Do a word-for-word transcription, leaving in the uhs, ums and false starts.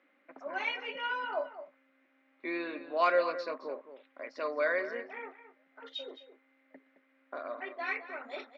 Away we go! Dude, water looks so cool. Alright, so where is it? Oh, shoot. Uh-oh. I died from it.